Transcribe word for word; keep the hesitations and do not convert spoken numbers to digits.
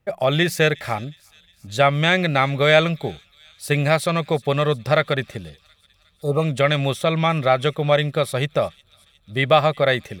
ଅଲି ଶେର୍ ଖାନ୍, ଜାମ୍ୟାଙ୍ଗ୍ ନାମ୍‌ଗୟାଲ୍‌ଙ୍କୁ ସିଂହାସନକୁ ପୁନରୁଦ୍ଧାର କରିଥିଲେ ଏବଂ ଜଣେ ମୁସଲମାନ ରାଜକୁମାରୀଙ୍କ ସହିତ ବିବାହ କରାଇଥିଲେ ।